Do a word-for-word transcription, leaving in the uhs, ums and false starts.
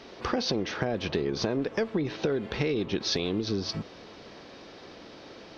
Pressing tragedies, and every third page, it seems, is